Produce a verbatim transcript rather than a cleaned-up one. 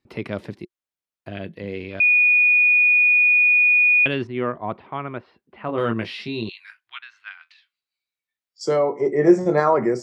take out fifty at a. Uh, that is your autonomous teller machine. What is that? So it, it is analogous